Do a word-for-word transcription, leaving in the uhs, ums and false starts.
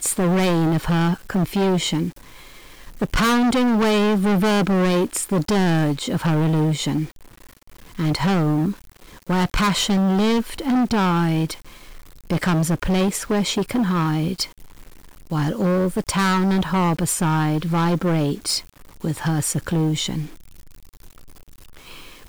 reflects the reign of her confusion. The pounding wave reverberates the dirge of her illusion. And home, where passion lived and died, becomes a place where she can hide, while all the town and harbour side vibrate with her seclusion.